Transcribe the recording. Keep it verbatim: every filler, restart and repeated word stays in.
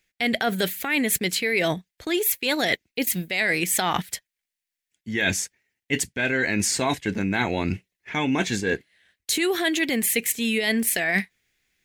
and of the finest material. Please feel it. It's very soft. Yes, it's better and softer than that one. How much is it? two hundred sixty yuan, sir.